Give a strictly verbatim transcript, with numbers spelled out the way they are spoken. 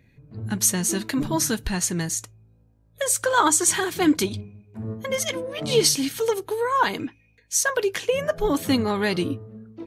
Obsessive-compulsive pessimist. This glass is half empty, and is invidiously full of grime. Somebody clean the poor thing already.